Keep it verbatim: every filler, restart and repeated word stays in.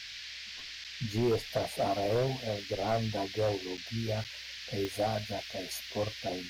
Ĝi estas areo el granda geologia, pejzaĝa kaj sporta